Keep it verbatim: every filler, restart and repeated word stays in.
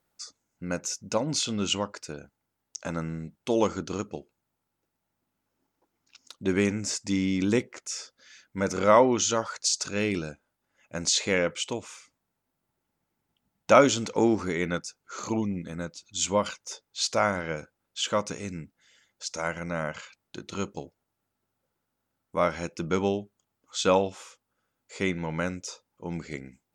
met dansende zwakte en een tollige druppel. De wind die likt met rauw zacht strelen en scherp stof. Duizend ogen in het groen, in het zwart staren, schatten in, staren naar de druppel, waar het de bubbel zelf geen moment omging.